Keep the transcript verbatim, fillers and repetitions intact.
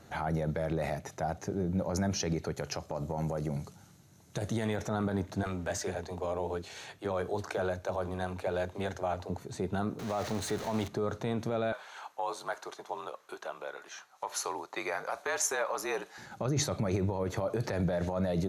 hány ember lehet. Tehát az nem segít, hogyha csapatban vagyunk. Tehát ilyen értelemben itt nem beszélhetünk arról, hogy jaj, ott kellett-e hagyni, nem kellett, miért váltunk szét, nem váltunk szét, ami történt vele, az megtörtént volna öt emberrel is. Abszolút, igen. Hát persze azért az is szakmai hiba, hogyha öt ember van egy